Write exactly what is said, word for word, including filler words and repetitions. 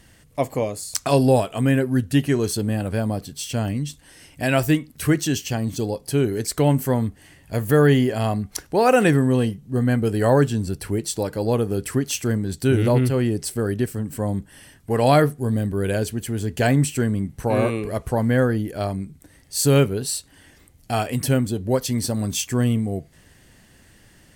Of course. A lot. I mean, a ridiculous amount of how much it's changed. And I think Twitch has changed a lot too. It's gone from a very... Um, well, I don't even really remember the origins of Twitch like a lot of the Twitch streamers do. Mm-hmm. They'll tell you it's very different from what I remember it as, which was a game streaming pri- mm. a primary um, service uh, in terms of watching someone stream or